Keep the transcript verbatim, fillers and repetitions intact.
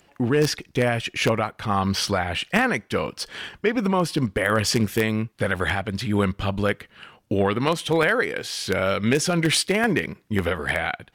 risk-show.com slash anecdotes. Maybe the most embarrassing thing that ever happened to you in public, or the most hilarious uh, misunderstanding you've ever had.